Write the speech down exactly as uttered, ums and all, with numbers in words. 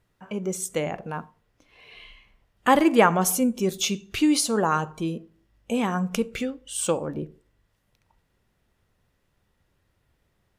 ed esterna. Arriviamo a sentirci più isolati e anche più soli.